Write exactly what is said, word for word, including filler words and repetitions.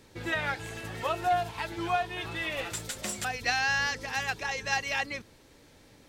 والله يرحم الوالدين. ما إذا سألك إذا يعني